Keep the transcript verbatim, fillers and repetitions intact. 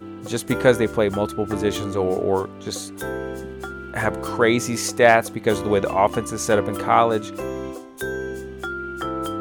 just because they play multiple positions or, or just have crazy stats because of the way the offense is set up in college,